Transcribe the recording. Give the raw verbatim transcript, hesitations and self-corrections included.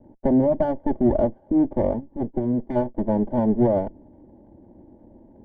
The nearby city of Futo has been south of Antangier.